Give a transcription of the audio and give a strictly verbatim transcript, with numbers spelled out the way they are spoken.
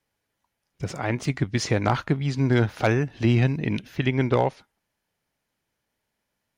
Das einzige bisher nachgewiesene Fall Lehen in Villingendorf